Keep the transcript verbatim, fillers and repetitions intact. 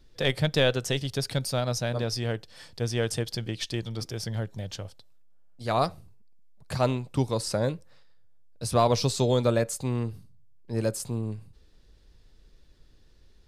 Der könnte ja tatsächlich, das könnte so einer sein, der sich halt, der sich halt selbst im Weg steht und das deswegen halt nicht schafft. Ja, kann durchaus sein. Es war aber schon so in der letzten, in den letzten